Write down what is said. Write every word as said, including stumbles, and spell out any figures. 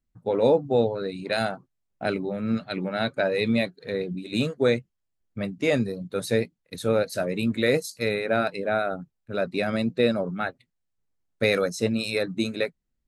Colombo o de ir a algún, alguna academia eh, bilingüe, ¿me entiendes? Entonces, eso de saber inglés era, era relativamente normal, pero ese nivel de inglés